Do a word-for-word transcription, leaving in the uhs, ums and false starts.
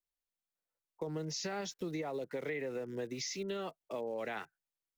Començà a estudiar la carrera de medicina a Orà.